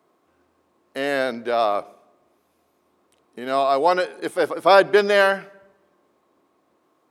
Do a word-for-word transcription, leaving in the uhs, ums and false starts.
And, uh, you know, I wanted, if, if, if I had been there,